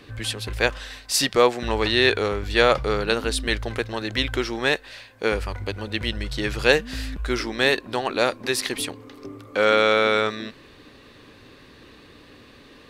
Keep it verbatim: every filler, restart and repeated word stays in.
plus si on sait le faire. Si pas, vous me l'envoyez euh, via euh, l'adresse mail complètement débile que je vous mets, euh, enfin complètement débile mais qui est vrai, que je vous mets dans la description. Euh...